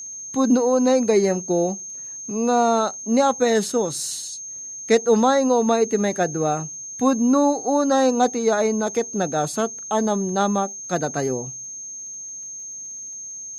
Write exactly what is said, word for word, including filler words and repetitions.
Puno na yung gayam ko, nga ni Apesos, ket umay nga umay iti may kadwa, puno unay nga tiyain na ket nagasat, anam namak kadatayo.